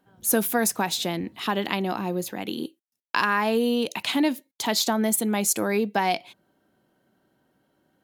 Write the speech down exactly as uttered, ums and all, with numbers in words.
So first question, how did I know I was ready? I I kind of touched on this in my story, but